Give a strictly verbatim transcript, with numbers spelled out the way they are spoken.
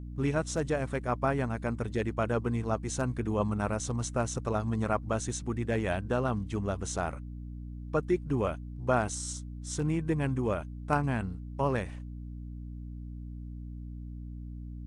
Lihat saja efek apa yang akan terjadi pada benih lapisan kedua menara semesta setelah menyerap basis budidaya dalam jumlah besar. Petik dua. Bas. Seni dengan dua tangan, oleh